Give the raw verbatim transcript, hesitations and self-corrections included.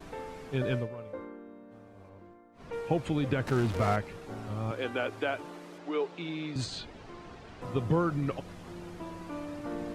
in, in the running. Um, hopefully Decker is back, uh, and that, that will ease the burden